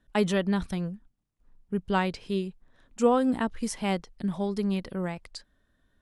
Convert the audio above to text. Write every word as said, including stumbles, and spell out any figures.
"I dread nothing," replied he, drawing up his head and holding it erect.